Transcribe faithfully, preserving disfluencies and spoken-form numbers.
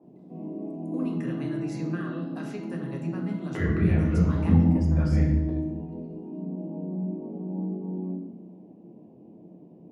Un increment addicional afecta negativament les propietats mecàniques de l'acer.